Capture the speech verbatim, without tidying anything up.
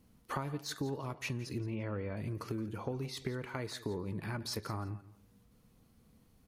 Private school options in the area include Holy Spirit High School in Absecon.